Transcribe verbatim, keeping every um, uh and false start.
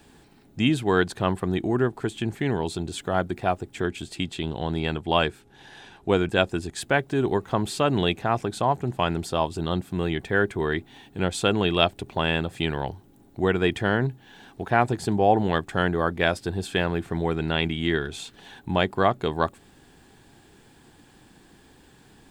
These words come from the Order of Christian Funerals and describe the Catholic Church's teaching on the end of life. Whether death is expected or comes suddenly, Catholics often find themselves in unfamiliar territory and are suddenly left to plan a funeral. Where do they turn? Well, Catholics in Baltimore have turned to our guest and his family for more than ninety years. Mike Ruck of Ruck